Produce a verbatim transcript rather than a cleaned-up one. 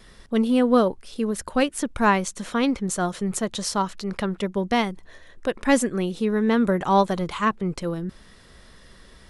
When he awoke, he was quite surprised to find himself in such a soft and comfortable bed, but presently he remembered all that had happened to him.